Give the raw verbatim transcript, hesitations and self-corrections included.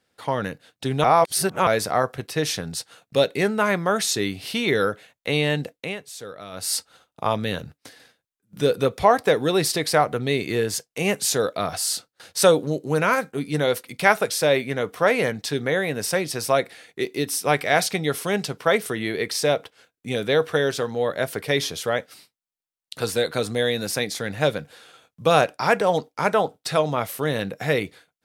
incarnate, do not subsidize our petitions, but in thy mercy hear and answer us. Amen. The the part that really sticks out to me is answer us. So when I, you know, if Catholics say, you know, praying to Mary and the saints, it's like, it's like asking your friend to pray for you, except, you know, their prayers are more efficacious, right? Because because Mary and the saints are in heaven. But I don't I don't tell my friend, hey,